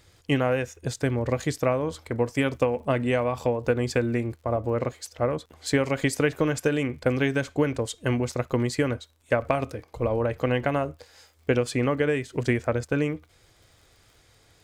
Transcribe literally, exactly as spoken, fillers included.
Y una vez estemos registrados, que por cierto aquí abajo tenéis el link para poder registraros, si os registráis con este link tendréis descuentos en vuestras comisiones y aparte colaboráis con el canal, pero si no queréis utilizar este link,